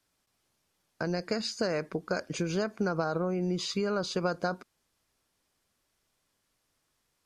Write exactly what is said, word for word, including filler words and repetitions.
En aquesta època, Josep Navarro inicia la seva etapa artística.